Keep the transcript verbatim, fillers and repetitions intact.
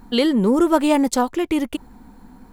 லில் நூறு வகையான சாக்லேட் இருக்கே!